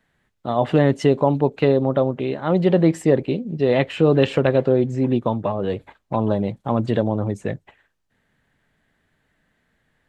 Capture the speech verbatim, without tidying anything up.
অফলাইনের চেয়ে কমপক্ষে মোটামুটি আমি যেটা দেখছি আর কি, যে একশো দেড়শো টাকা তো ইজিলি কম পাওয়া যায় অনলাইনে, আমার যেটা মনে হয়েছে।